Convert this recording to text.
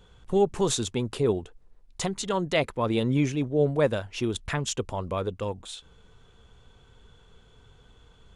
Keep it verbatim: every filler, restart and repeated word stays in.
Poor Puss has been killed. Tempted on deck by the unusually warm weather, she was pounced upon by the dogs.